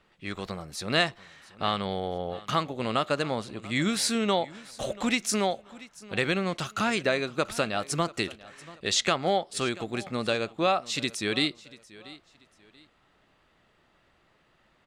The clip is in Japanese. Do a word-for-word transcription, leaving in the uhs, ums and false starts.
いうことなんですよね。あの韓国の中でも有数の国立のレベルの高い大学がプサンに集まっている。しかもそういう国立の大学は私立より